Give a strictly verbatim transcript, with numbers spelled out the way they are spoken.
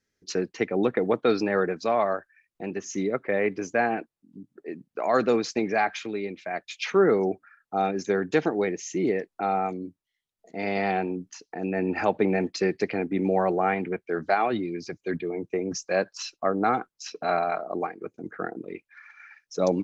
to take a look at what those narratives are and to see, okay, does that, are those things actually in fact true? Uh, is there a different way to see it? Um, and and then helping them to, to kind of be more aligned with their values if they're doing things that are not uh, aligned with them currently. So